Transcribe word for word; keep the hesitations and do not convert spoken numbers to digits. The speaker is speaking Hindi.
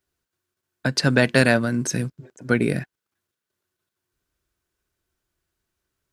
अच्छा बेटर है वन से, बढ़िया है।